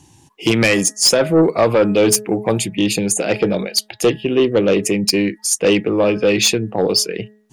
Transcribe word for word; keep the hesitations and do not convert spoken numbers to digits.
He made several other notable contributions to economics, particularly relating to stabilization policy.